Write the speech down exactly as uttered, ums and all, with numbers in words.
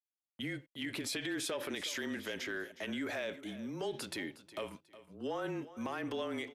You you consider yourself an extreme adventurer, and you have a multitude of one mind-blowing